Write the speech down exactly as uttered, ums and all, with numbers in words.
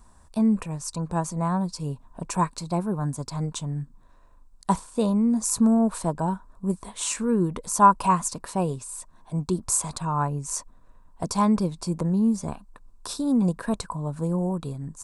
interesting personality attracted everyone's attention. A thin, small figure with shrewd, sarcastic face and deep-set eyes, attentive to the music, keenly critical of the audience.